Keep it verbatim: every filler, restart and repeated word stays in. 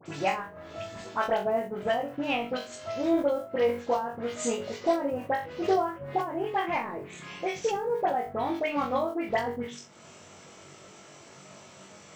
Já através do zero quinhentos, um, dois, três, quatro, cinco, quarenta e doar quarenta reais. Este ano o Teleton tem uma novidade.